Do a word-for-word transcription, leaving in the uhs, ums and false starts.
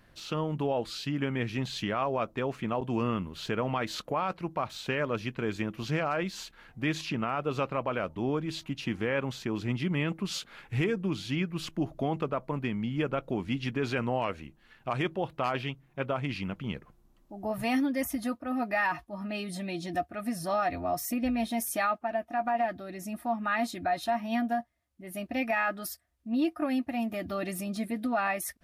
do auxílio emergencial até o final do ano. Serão mais quatro parcelas de trezentos reais destinadas a trabalhadores que tiveram seus rendimentos reduzidos por conta da pandemia da covid dezenove. A reportagem é da Regina Pinheiro. O governo decidiu prorrogar, por meio de medida provisória, o auxílio emergencial para trabalhadores informais de baixa renda, desempregados, microempreendedores individuais,